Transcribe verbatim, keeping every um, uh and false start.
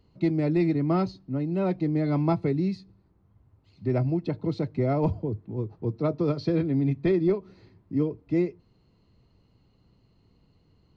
que me alegre más, no hay nada que me haga más feliz de las muchas cosas que hago o, o, o trato de hacer en el ministerio, digo, que